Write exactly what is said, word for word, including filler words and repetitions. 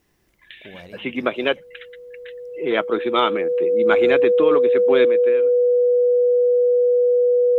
cuarenta. Así que imagínate, eh, aproximadamente, imagínate todo lo que se puede meter